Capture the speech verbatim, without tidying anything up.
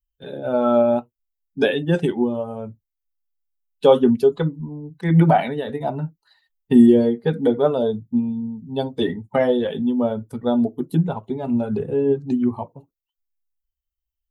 Ờ, để giới thiệu, ờ, cho dùng cho cái, cái đứa bạn nó dạy tiếng Anh á. Thì, ờ, cái đợt đó là, ừm, nhân tiện khoe vậy, nhưng mà thực ra mục đích chính là học tiếng Anh là để đi du học á.